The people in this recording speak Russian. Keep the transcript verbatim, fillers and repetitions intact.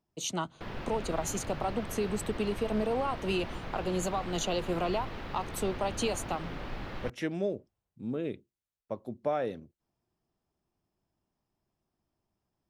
Против российской продукции выступили фермеры Латвии, организовав в начале февраля акцию протеста. Почему мы покупаем